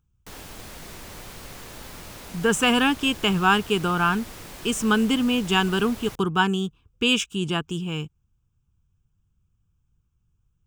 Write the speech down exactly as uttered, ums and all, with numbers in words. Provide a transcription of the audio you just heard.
دسہرہ کے تہوار کے دوران اس مندر میں جانوروں کی قربانی پیش کی جاتی ہے۔